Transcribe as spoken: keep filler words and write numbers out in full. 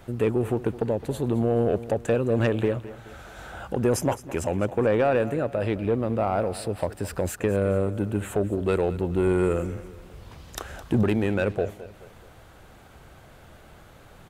Det går fort ut på dato, så du må oppdatere den hele tiden. Og det å snakke sammen med kollegaer er en ting at det er hyggelig, men det er også faktisk ganske, du, du får gode råd, og du, du blir mye mer på.